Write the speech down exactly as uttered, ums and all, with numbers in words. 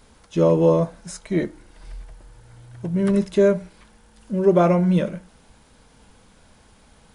جاوا اسکریپت. خب میبینید که اون رو برام میاره.